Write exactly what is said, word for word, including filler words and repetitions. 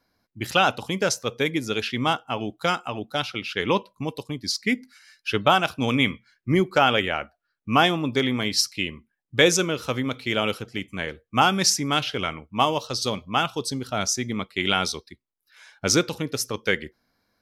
בכלל, התוכנית האסטרטגית זה רשימה ארוכה ארוכה של שאלות, כמו תוכנית עסקית, שבה אנחנו עונים, מי הוא קהל היעד, מהם המודלים העסקיים, באיזה מרחבים הקהילה הולכת להתנהל, מה המשימה שלנו, מהו החזון, מה אנחנו רוצים בכלל להשיג עם הקהילה הזאת. אז זה תוכנית אסטרטגית.